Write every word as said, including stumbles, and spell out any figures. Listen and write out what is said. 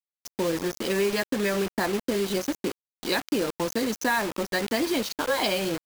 coisas. Eu iria também aumentar minha inteligência assim. E aqui, eu conselho, sabe? Eu considero inteligente também.